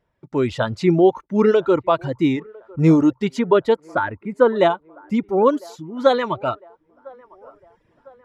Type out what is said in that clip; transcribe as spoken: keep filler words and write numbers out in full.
पयशांची मोख पूर्ण करपाखातीर निवृत्तीची बचत सारकी चल्ल्या ती पळोवन सू जालें म्हाका.